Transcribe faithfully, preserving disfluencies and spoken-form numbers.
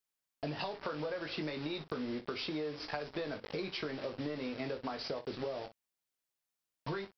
and help her in whatever she may need from you, for she is, has been a patron of many and of myself as well. Greet